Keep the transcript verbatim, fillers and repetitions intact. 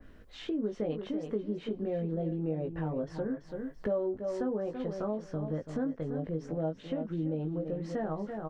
She was anxious that he should marry Lady Mary Palliser, though so anxious also that something of his love should remain with herself.